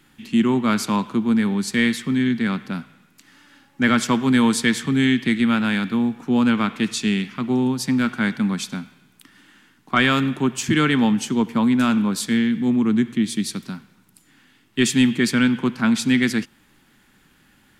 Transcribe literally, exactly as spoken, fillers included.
뒤로 가서 그분의 옷에 손을 대었다. 내가 저분의 옷에 손을 대기만 하여도 구원을 받겠지 하고 생각하였던 것이다. 과연 곧 출혈이 멈추고 병이 나은 것을 몸으로 느낄 수 있었다. 예수님께서는 곧 당신에게서